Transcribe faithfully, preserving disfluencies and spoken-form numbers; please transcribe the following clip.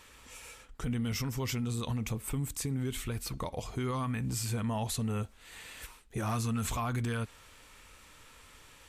Könnt ihr mir schon vorstellen, dass es auch eine Top fünfzehn wird, vielleicht sogar auch höher. Am Ende ist es ja immer auch so eine, ja, so eine Frage der